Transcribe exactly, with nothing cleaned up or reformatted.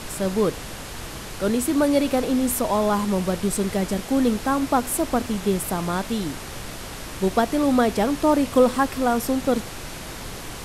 tersebut. Kondisi mengerikan ini seolah membuat Dusun Kajar Kuning tampak seperti desa mati. Bupati Lumajang Thoriqul Haq langsung ter